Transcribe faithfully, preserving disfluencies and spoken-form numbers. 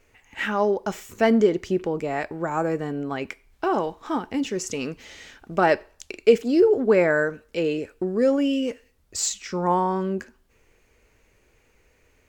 how offended people get rather than like, oh, huh, interesting. But if you wear a really strong